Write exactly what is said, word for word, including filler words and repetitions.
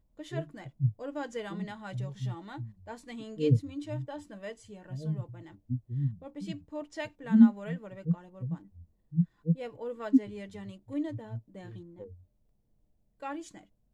Կշերկներ, օրվա ձեր ամենահաջող ժամը տասնհինգից մինչև տասնվեց երեսուն րոպեն է, որպեսզի փորձեք պլանավորել որևէ կարևոր բան։ Եվ օրվա ձեր երջանիկ գույնը դա դեղինն է։ Կարիճներ,